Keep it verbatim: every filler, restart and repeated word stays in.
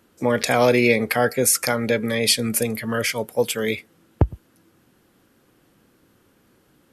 mortality and carcass condemnations in commercial poultry.